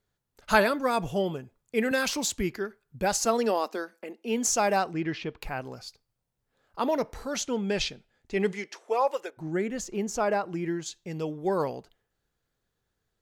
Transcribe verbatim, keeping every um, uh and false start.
Hi, I'm Rob Holman, international speaker, best-selling author, and Inside Out Leadership Catalyst. I'm on a personal mission to interview twelve of the greatest inside-out leaders in the world